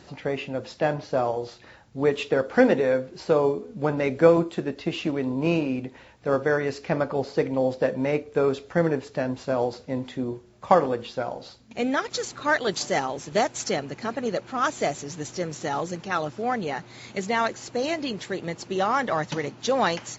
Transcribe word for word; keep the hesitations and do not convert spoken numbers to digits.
concentration of stem cells, which they're primitive, so when they go to the tissue in need, there are various chemical signals that make those primitive stem cells into cartilage cells. And not just cartilage cells. VetStem, the company that processes the stem cells in California, is now expanding treatments beyond arthritic joints